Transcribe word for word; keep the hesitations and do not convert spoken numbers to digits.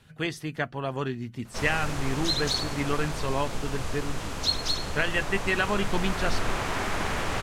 Questi capolavori di Tiziano, di Rubens, di Lorenzo Lotto, del Perugino. Tra gli addetti ai lavori comincia a